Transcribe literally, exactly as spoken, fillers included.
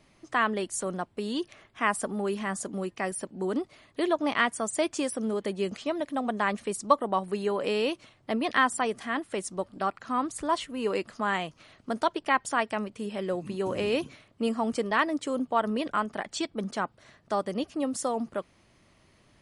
tam lệch số nạp bí hai sập mùi hai sập mùi cài sập bốnหรือลูกในอาจเซเชียสำนวนแต่ยืนเข้มในขนมบันดาล Facebook ระบบ วี โอ เอ ในมีอาศัยฐาน เฟซบุ๊ก ดอท คอม สแลช วี โอ เอ ขมายมันต้องปีกับสายการวิธี Hello วี โอ เอ นิ่งหงจินดาหนึ่งจูนปอร์มินอันตรชิดบรรจับต่อแต่นี้ขยมโสม